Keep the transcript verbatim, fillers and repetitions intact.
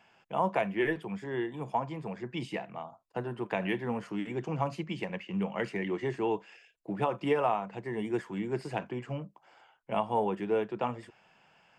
然后感觉总是因为黄金总是避险嘛，它就就感觉这种属于一个中长期避险的品种，而且有些时候股票跌了，它这是一个属于一个资产对冲。然后我觉得就当时